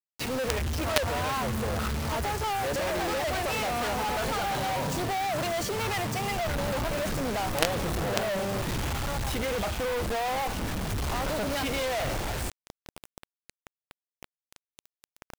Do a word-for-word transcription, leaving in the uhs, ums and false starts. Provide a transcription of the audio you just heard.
근데 그냥 찍어야 돼요. 맞아서 지금 우리는 십일 회를 찍는 걸로 하기로 했습니다. 어, 좋습니다. 칠 회를 막 들어오죠. 아, 그냥 칠 회.